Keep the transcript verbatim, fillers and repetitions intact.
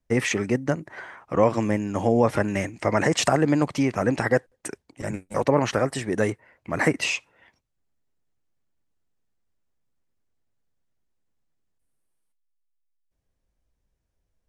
هيفشل جدا رغم ان هو فنان. فما لحقتش اتعلم منه كتير، اتعلمت حاجات يعني يعتبر ما اشتغلتش بايديا، ما لحقتش.